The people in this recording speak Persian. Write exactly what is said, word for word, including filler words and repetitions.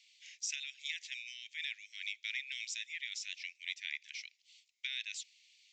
صلاحیت معاون روحانی برای نامزدی ریاست جمهوری تایید نشد. بعد از